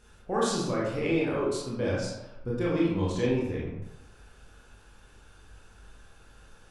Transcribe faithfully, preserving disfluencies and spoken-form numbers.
Horses like hay and oats the best, but they'll eat most anything.